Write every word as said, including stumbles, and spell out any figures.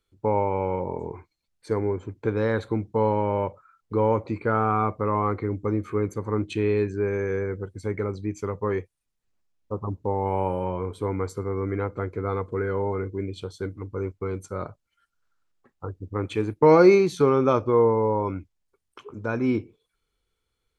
un po', siamo sul tedesco, un po' gotica, però anche un po' di influenza francese, perché sai che la Svizzera poi è stata un po', insomma, è stata dominata anche da Napoleone, quindi c'è sempre un po' di influenza anche francese. Poi sono andato da lì